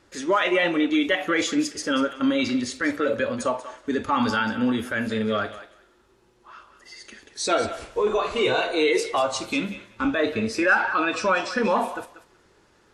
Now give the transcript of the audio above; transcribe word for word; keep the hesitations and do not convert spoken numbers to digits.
Because right at the end, when you do your decorations, it's going to look amazing. Just sprinkle a little bit on top with the Parmesan, and all your friends are going to be like, wow, this is good. So, what we've got here is our chicken and bacon. You see that? I'm going to try and trim off the